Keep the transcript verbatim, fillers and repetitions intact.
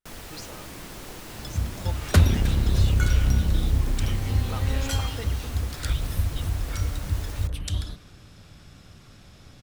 que ça. Sa propre définition du mariage parfait.